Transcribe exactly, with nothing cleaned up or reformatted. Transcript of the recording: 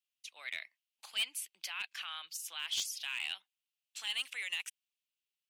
order. Quince dot com slash style. Planning for your next